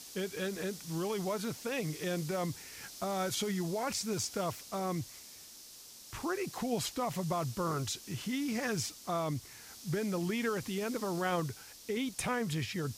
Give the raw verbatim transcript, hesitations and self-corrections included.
It, and it really was a thing. And um, uh, so you watch this stuff. Um, pretty cool stuff about Burns. He has um, been the leader at the end of a round eight times this year,